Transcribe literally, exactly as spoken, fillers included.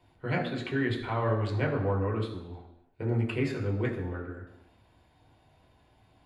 Perhaps his curious power was never more noticeable than in the case of the Withan murder.